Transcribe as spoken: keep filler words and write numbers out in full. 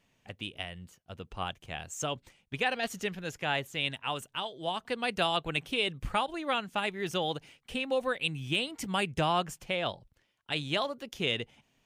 at the end of the podcast. So we got a message in from this guy saying, I was out walking my dog when a kid, probably around five years old, came over and yanked my dog's tail. I yelled at the kid,